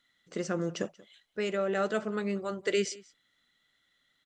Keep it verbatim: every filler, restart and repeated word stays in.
estresa mucho. Pero la otra forma que encontré es